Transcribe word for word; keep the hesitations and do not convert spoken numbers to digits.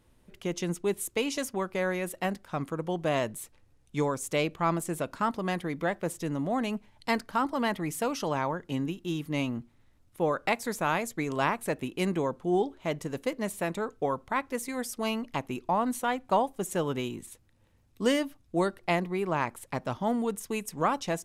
kitchens with spacious work areas and comfortable beds. Your stay promises a complimentary breakfast in the morning and complimentary social hour in the evening. For exercise, relax at the indoor pool, head to the fitness center, or practice your swing at the on-site golf facilities. Live, work, and relax at the Homewood Suites Rochester